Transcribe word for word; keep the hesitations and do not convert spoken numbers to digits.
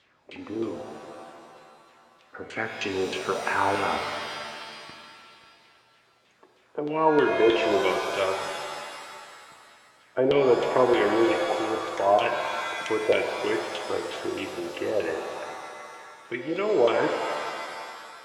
can do. Perfection is for Allah. And while we're bitching about stuff, I know that's probably a really cool spot to put that switch so you can get it. But you know what?